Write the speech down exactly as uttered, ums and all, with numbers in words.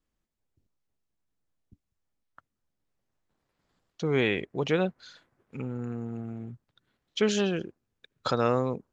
对，我觉得，嗯，就是可能。